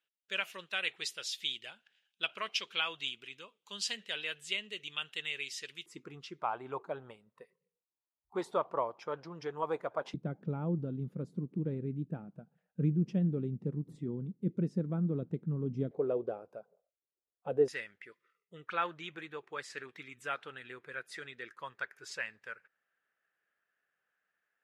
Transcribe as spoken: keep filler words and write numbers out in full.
Per affrontare questa sfida, l'approccio cloud ibrido consente alle aziende di mantenere i servizi principali localmente. Questo approccio aggiunge nuove capacità cloud all'infrastruttura ereditata, riducendo le interruzioni e preservando la tecnologia collaudata. Ad esempio, un cloud ibrido può essere utilizzato nelle operazioni del contact center,